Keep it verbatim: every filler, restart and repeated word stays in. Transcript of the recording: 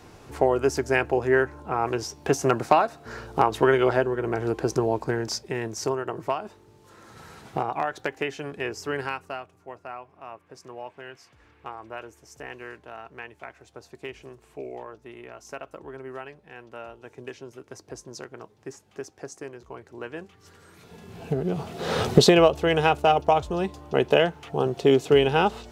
for this example here um, is piston number five. Um, so we're going to go ahead and we're going to measure the piston wall clearance in cylinder number five. Uh, our expectation is three and a half thou to four thou of piston to wall clearance. Um, that is the standard uh, manufacturer specification for the uh, setup that we're going to be running and uh, the conditions that this pistons are going to this this piston is going to live in. Here we go. We're seeing about three and a half thou approximately right there. One, two, three and a half.